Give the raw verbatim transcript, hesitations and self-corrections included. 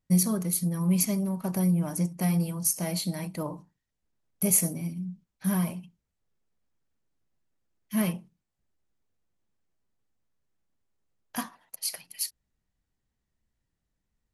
ね、そうですね。お店の方には絶対にお伝えしないとですね。はい。はい。あ、確かに確か